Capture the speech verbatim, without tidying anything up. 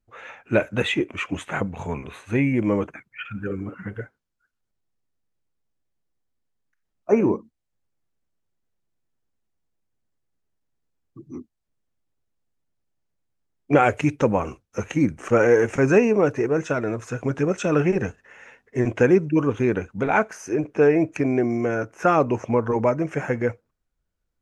لأ، ده شيء مش مستحب خالص، زي ما ما تحبّش حد يعمل معاك حاجة. أيوه. اهم. لأ أكيد طبعًا، أكيد. ف فزي ما تقبلش على نَفْسك ما تقبلش على غيرك. أنت ليه تضُر غيرك؟ بالعكس أنت يمكن لمّا تساعده في مرّة وبعدين في حاجة